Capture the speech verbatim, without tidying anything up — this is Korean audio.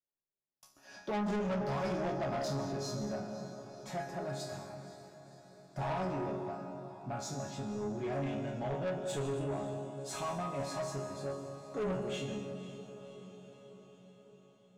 또 한 주님은 다 이루었다 말씀하셨습니다. 테텔레스타, 다 이루었다 말씀하시므로 우리 안에 있는 모든 저주와 사망의 사슬에서 끊어주시는